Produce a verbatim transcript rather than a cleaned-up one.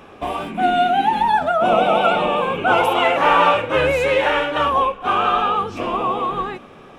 On me, oh Lord, have mercy and